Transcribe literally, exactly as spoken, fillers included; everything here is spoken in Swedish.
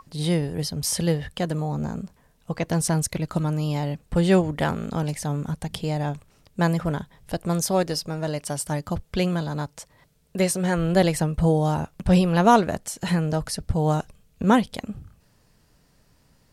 djur som slukar demonen och att den sen skulle komma ner på jorden och liksom attackera människorna. För att man såg det som en väldigt så här, stark koppling mellan att det som hände liksom på, på himlavalvet hände också på marken.